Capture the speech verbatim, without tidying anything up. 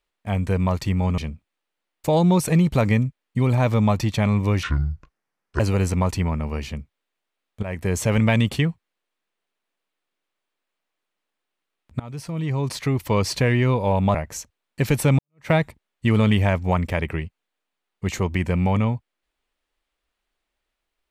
and the multi-mono version. For almost any plugin, you will have a multi-channel version as well as a multi-mono version, like the seven band E Q. Now this only holds true for stereo or mono tracks. If it's a mono track, you will only have one category, which will be the mono.